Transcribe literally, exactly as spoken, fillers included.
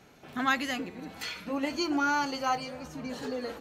हम आगे जाएंगे फिर। दूल्हे की माँ ले जा रही है, सीढ़ी से ले ले।